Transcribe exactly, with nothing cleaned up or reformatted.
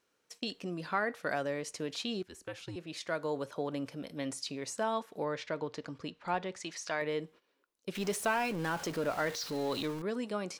Feat can be hard for others to achieve, especially if you struggle with holding commitments to yourself or struggle to complete projects you've started. If you decide not to go to art school, you're really going to